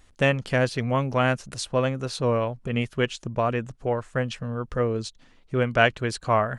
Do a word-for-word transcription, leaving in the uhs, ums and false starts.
Then, casting one glance at the swelling of the soil, beneath which the body of the poor Frenchman reposed, he went back to his car.